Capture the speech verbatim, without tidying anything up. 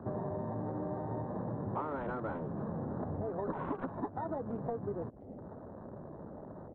All right, all right. Hey, how about you take me to...